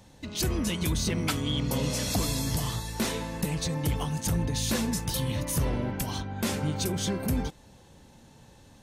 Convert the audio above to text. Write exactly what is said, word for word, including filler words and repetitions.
真的有些迷蒙。滚吧，带着你肮脏的身体走吧，你就是蝴蝶。